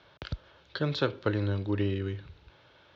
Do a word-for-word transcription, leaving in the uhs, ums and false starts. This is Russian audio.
концерт полины агуреевой